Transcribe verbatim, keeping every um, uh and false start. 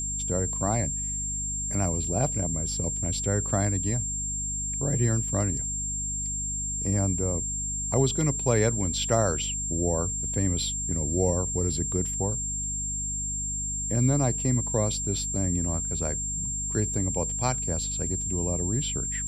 started crying. And I was laughing at myself, and I started crying again, right here in front of you. And uh, I was going to play Edwin Starr's War, the famous, you know, War, What Is It Good For? And then I came across this thing, you know, because I, great thing about the podcast is I get to do a lot of research.